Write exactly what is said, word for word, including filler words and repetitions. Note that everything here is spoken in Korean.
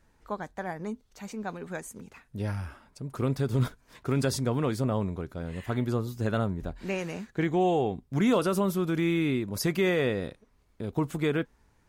것 같다라는 자신감을 보였습니다. 이야, 참 그런 태도는, 그런 자신감은 어디서 나오는 걸까요? 박인비 선수 대단합니다. 네네. 그리고 우리 여자 선수들이 뭐 세계 골프계를